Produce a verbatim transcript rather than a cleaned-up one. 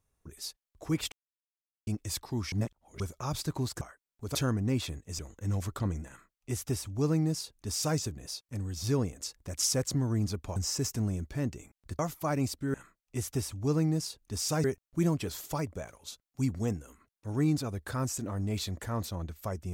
Quick is crucial with obstacles card, with determination is in overcoming them. It's this willingness, decisiveness, and resilience that sets Marines apart. Consistently impending, our fighting spirit. It's this willingness, decisiveness. We don't just fight battles, we win them. Marines are the constant our nation counts on to fight the